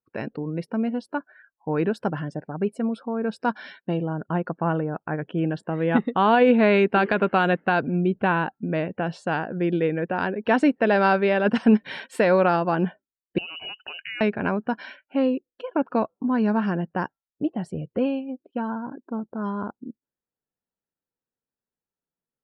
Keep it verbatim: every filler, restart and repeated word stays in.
kuten tunnistamisesta, hoidosta, vähän sen ravitsemushoidosta. Meillä on aika paljon aika kiinnostavia aiheita. Katsotaan, että mitä me tässä villiinnytään käsittelemään vielä tämän seuraavan aikana. Mutta hei, kerrotko Maija vähän, että mitä sinä teet ja tota...